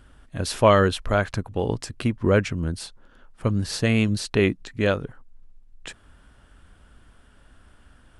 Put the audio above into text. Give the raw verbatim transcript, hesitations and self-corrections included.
as far as practicable, to keep regiments from the same state together.